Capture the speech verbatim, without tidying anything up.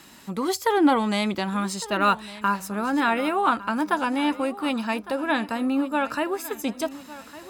どうしてるんだろうねみたいな話したら、あ、それはねあれよ、 あ, あなたがね保育園に入ったぐらいのタイミングから介護施設行っちゃった